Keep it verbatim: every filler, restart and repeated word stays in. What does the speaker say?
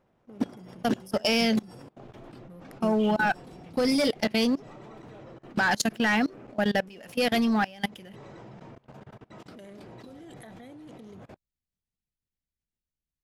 طب سؤال، هو كل الأغاني بقى شكل عام ولا بيبقى فيه أغاني معينة كده؟ آه، كل الأغاني اللي